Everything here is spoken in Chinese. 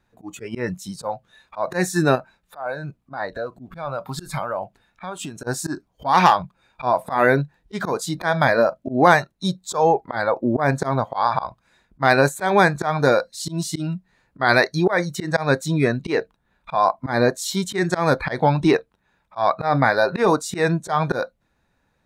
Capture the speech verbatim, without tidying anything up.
股权也很集中。好，但是呢，法人买的股票呢不是长荣，他们选择是华航。好，法人一口气单买了五万，一周买了五万张的华航，买了三万张的新兴，买了一万一千张的金源店，好，买了七千张的台光电，好，那买了六千张的